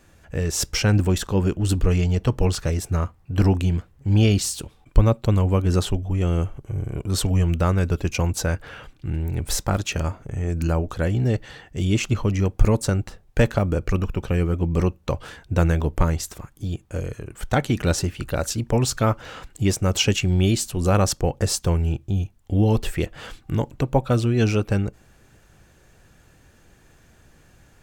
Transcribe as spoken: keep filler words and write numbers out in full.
sprzęt wojskowy, uzbrojenie, to Polska jest na drugim miejscu. Ponadto na uwagę zasługuje, zasługują dane dotyczące wsparcia dla Ukrainy, jeśli chodzi o procent P K B, produktu krajowego brutto danego państwa. I w takiej klasyfikacji Polska jest na trzecim miejscu, zaraz po Estonii i Łotwie. No to pokazuje, że ten